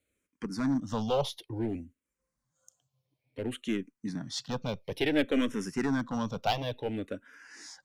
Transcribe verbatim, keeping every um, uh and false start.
под названием The Lost Room. По-русски, не знаю, секретная, потерянная комната, затерянная комната, тайная комната.